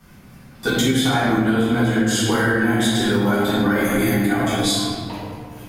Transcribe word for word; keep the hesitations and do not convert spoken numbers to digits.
The two side windows measure square next to the left and right hand couches.